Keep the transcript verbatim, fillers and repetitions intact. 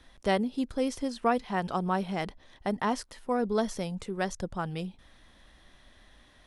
Then he placed his right hand on my head, and asked for a blessing to rest upon me.